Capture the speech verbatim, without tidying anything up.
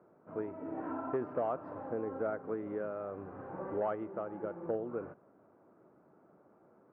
His thoughts and exactly um, why he thought he got pulled. And